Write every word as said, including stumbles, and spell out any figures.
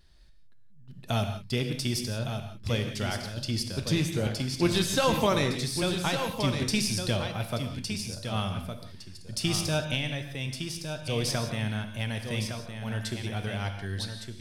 Uh, Dave Bautista uh, played Drax Batista, Batista, Batista, which is so funny. Which is so, which is so I, funny. Dude, Batista's dope. I fuck with Batista. Um, I fuck with Batista. Batista um, and I think Batista, Zoe Saldana, and I think one or two of the other actors